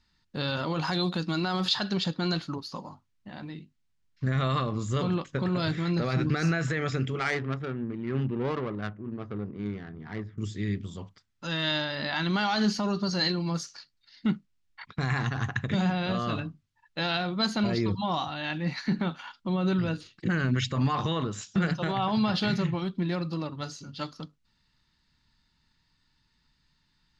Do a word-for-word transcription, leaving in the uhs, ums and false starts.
آه، اول حاجه ممكن اتمناها، ما فيش حد مش هيتمنى الفلوس طبعا يعني. اه كله بالظبط. كله هيتمنى طب الفلوس. هتتمنى ازاي؟ مثلا تقول عايز مثلا مليون دولار، ولا هتقول مثلا ايه يعني؟ عايز فلوس ايه بالظبط؟ آه، يعني ما يعادل ثروه مثلا ايلون ماسك. مثلا. اه. آه، بس انا مش ايوه. طماع يعني. هم دول بس. مش طماع خالص. طماع هم شويه أربعمائة مليار دولار بس مش اكتر.